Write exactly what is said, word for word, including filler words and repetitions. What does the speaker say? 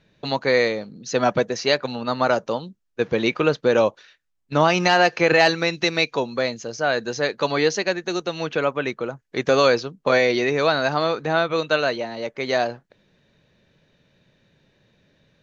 como que se me apetecía como una maratón de películas, pero no hay nada que realmente me convenza, ¿sabes? Entonces, como yo sé que a ti te gusta mucho la película y todo eso, pues yo dije, bueno, déjame, déjame preguntarle a Yana, ya que ella